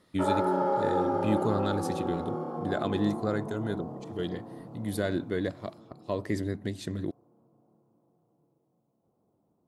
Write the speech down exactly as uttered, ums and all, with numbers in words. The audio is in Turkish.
yüzdelik e, büyük oranlarla seçiliyordum. Bir de amelilik olarak görmüyordum. İşte böyle güzel böyle ha- halka hizmet etmek için böyle